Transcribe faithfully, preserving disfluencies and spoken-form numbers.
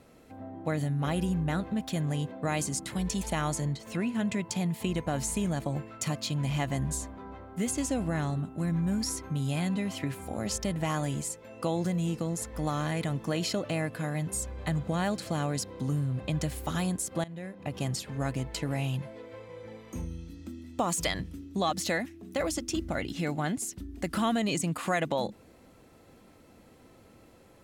Where the mighty Mount McKinley rises twenty thousand three hundred ten feet above sea level, touching the heavens. This is a realm where moose meander through forested valleys, golden eagles glide on glacial air currents, and wildflowers bloom in defiant splendor against rugged terrain. Boston. Lobster. There was a tea party here once. The Common is incredible.